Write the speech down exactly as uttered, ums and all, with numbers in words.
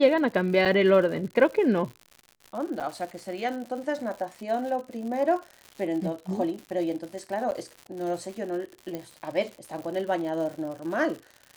llegan a cambiar el orden, creo que no. Onda, o sea que sería entonces natación lo primero, pero entonces, uh-huh. jolín, pero y entonces claro, es, no lo sé, yo no les, a ver, están con el bañador normal,